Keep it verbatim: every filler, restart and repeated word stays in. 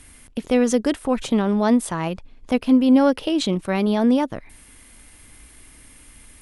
If there is a good fortune on one side, there can be no occasion for any on the other.